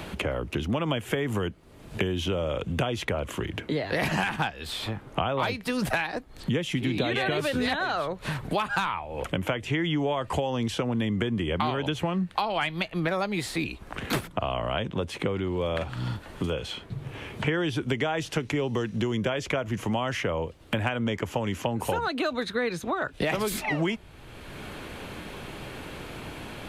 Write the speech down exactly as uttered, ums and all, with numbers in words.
characters. One of my favorite is uh, Dice Gottfried. Yeah. Yes. I, like, I do that. Yes, you do you Dice Gottfried. You don't even know. Wow. In fact, here you are calling someone named Bindi. Have you oh. heard this one? Oh, I let me see. All right, let's go to uh, this. Here is, the guys took Gilbert doing Dice Gottfried from our show and had him make a phony phone call. Some of Gilbert's greatest work. Yes. Some of, we...